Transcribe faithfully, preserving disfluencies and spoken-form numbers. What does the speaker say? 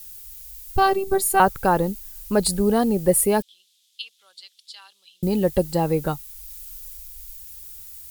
ਭਾਰੀ ਬਰਸਾਤ ਕਾਰਨ ਮਜ਼ਦੂਰਾਂ ਨੇ ਦੱਸਿਆ ਕਿ ਇਹ ਪ੍ਰੋਜੈਕਟ ਚਾਰ ਮਹੀਨੇ ਲਟਕ ਜਾਵੇਗਾ।